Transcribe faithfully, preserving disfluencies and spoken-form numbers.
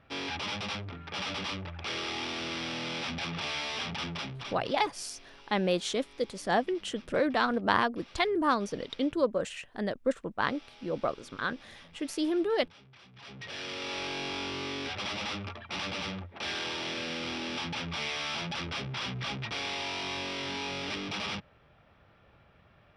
Why, yes. I made shift that a servant should throw down a bag with ten pounds in it into a bush, and that Bushwellbank, your brother's man, should see him do it.